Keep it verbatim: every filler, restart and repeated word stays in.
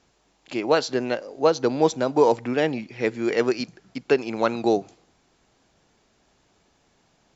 K what's the nu~ what's the most number of durian you have you ever eat eaten in one go